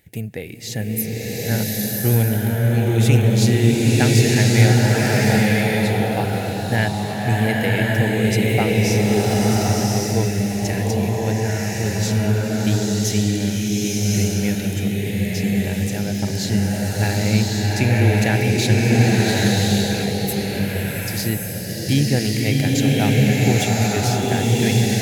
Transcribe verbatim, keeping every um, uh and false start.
一定得生子。那如果你很不幸的是当时还没有同意对方的同志的话，那你也得透过一些方式啊，包括假结婚啊，或者是离经啊，对，你没有听错，离经啊这样的方式来进入家庭生活，就是第一个你可以感受到过去那个时代对你